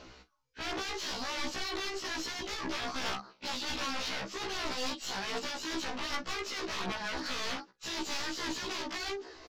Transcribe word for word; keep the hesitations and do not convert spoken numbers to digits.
如果企业相关信息变动后，必须在首次办理企业信息情况登记表的门行进行信息变更。